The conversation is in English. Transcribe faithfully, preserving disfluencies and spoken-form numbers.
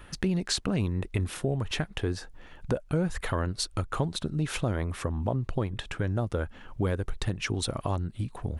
It's been explained in former chapters that Earth currents are constantly flowing from one point to another where the potentials are unequal.